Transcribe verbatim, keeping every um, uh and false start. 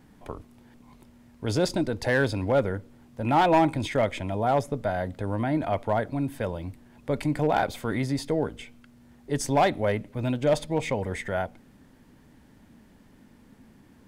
Resistant to tears and weather, the nylon construction allows the bag to remain upright when filling, but can collapse for easy storage. It's lightweight with an adjustable shoulder strap